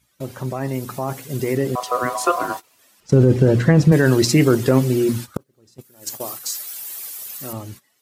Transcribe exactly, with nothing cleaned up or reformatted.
of combining clock and data into one center so that the transmitter and receiver don't need perfectly synchronized clocks. Um,